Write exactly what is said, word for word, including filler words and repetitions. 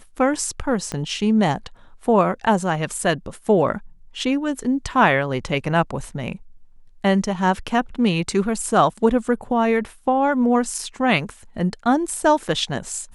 first person she met, for, as I have said before, she was entirely taken up with me, and to have kept me to herself would have required far more strength and unselfishness